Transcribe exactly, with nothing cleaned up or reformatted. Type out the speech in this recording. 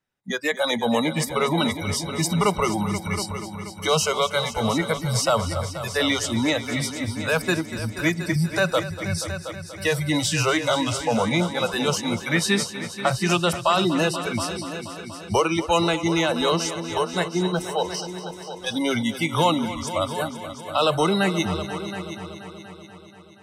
Γιατί έκανε υπομονή και στην προηγούμενη κρίση και στην προ-προηγούμενη κρίση. Και όσο εγώ έκανε υπομονή, κάποιοι θυσάβασαν. Και τελείωσε η μία κρίση, και η δεύτερη, και η τρίτη και η τέταρτη κρίση. Και έφυγε μισή ζωή κάνοντας υπομονή για να τελειώσουν οι κρίσεις, αρχίζοντας πάλι νέες κρίσεις. Μπορεί λοιπόν να γίνει αλλιώς, μπορεί να γίνει με φως, με δημιουργική γόνιμη προσπάθεια, αλλά μπορεί να γίνει.